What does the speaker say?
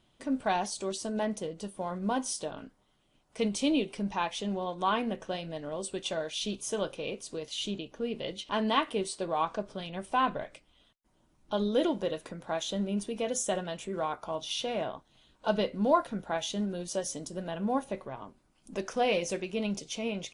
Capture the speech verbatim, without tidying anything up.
compressed or cemented to form mudstone. Continued compaction will align the clay minerals, which are sheet silicates with sheety cleavage, and that gives the rock a planar fabric. A little bit of compression means we get a sedimentary rock called shale. A bit more compression moves us into the metamorphic realm. The clays are beginning to change